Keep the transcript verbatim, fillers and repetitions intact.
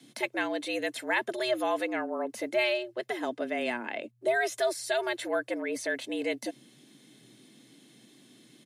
technology that's rapidly evolving our world today with the help of A I. There is still so much work and research needed to